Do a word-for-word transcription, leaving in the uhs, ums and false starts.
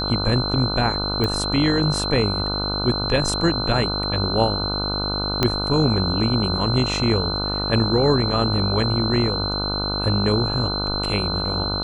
he bent them back with spear and spade, with desperate dike and wall, with foemen leaning on his shield, and roaring on him when he reeled, and no help came at all.